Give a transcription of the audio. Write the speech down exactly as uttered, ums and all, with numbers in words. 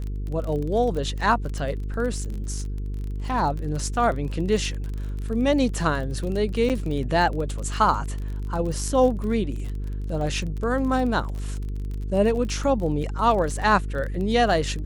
what a wolfish appetite persons have in a starving condition. For many times when they gave me that which was hot, I was so greedy that I should burn my mouth, that it would trouble me hours after, and yet I should